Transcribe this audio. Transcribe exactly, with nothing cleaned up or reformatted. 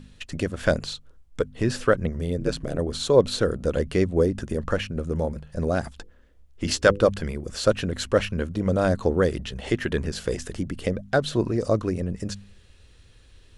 to give offense, but his threatening me in this manner was so absurd that I gave way to the impression of the moment and laughed. He stepped up to me with such an expression of demoniacal rage and hatred in his face that he became absolutely ugly in an instant.